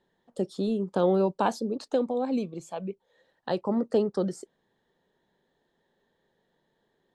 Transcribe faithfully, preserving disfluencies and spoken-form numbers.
aqui, então eu passo muito tempo ao ar livre, sabe. Aí como tem todo esse